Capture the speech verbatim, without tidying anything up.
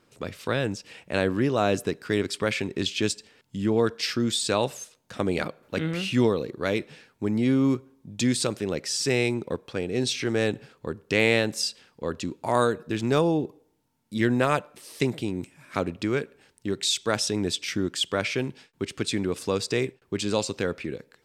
my friends. And I realized that creative expression is just your true self coming out, like mm-hmm. purely, right? When you do something like sing or play an instrument or dance or do art, there's no, you're not thinking how to do it. You're expressing this true expression, which puts you into a flow state, which is also therapeutic.